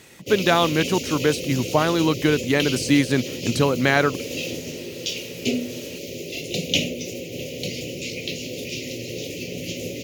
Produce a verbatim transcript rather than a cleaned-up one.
Up and down Mitchell Trubisky, who finally looked good at the end of the season until it mattered.